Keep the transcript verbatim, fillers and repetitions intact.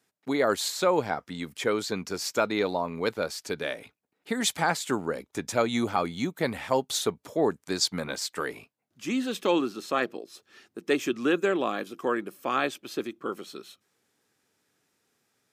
We are so happy you've chosen to study along with us today. Here's Pastor Rick to tell you how you can help support this ministry. Jesus told his disciples that they should live their lives according to five specific purposes.